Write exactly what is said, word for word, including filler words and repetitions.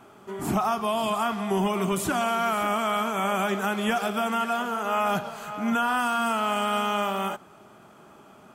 فأبى عمه الحسين أن يأذن له.